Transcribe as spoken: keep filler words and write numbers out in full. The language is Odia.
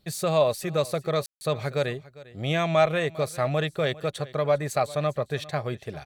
ଉଣେଇଶ ଶହ ଅଶି ଦଶକର ଶେଷ ଭାଗରେ ମିଆଁମାରରେ ଏକ ସାମରିକ ଏକଛତ୍ରବାଦୀ ଶାସନ ପ୍ରତିଷ୍ଠା ହୋଇଥିଲା ।